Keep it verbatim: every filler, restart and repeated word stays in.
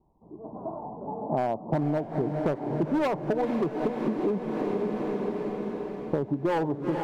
uh, coming up to it. So if you are forty to sixty-ish, so if you go over sixty,